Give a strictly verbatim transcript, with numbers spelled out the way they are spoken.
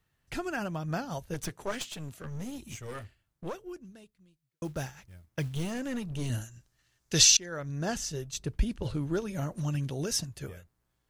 coming out of my mouth, it's a question for me. Sure. What would make me go back yeah. again and again to share a message to people who really aren't wanting to listen to yeah. it?